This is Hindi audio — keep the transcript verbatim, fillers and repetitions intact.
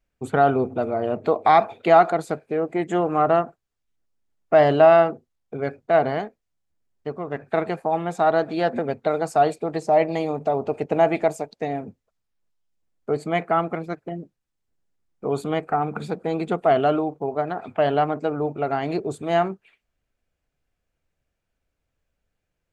दूसरा लूप लगाया, तो आप क्या कर सकते हो कि जो हमारा पहला वेक्टर है, देखो वेक्टर के फॉर्म में सारा दिया, तो वेक्टर का साइज तो डिसाइड नहीं होता, वो तो कितना भी कर सकते हैं। तो इसमें काम कर सकते हैं, तो उसमें काम कर सकते हैं कि जो पहला लूप होगा ना, पहला मतलब लूप लगाएंगे, उसमें हम